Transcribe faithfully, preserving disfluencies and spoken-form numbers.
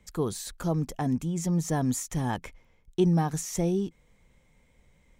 kommt an diesem Samstag in Marseille